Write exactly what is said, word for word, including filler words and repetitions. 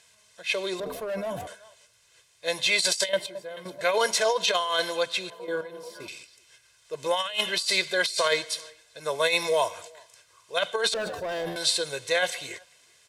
or shall we look for another? And Jesus answered them, go and tell John what you hear and see. The blind receive their sight, and the lame walk. Lepers are cleansed, and the deaf hear.